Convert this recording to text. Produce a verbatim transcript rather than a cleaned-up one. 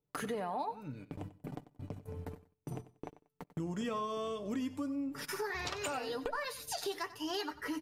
그래요? 음. 요리야, 우리 이쁜. 그래, 오빠는 솔직히 걔가 대박 그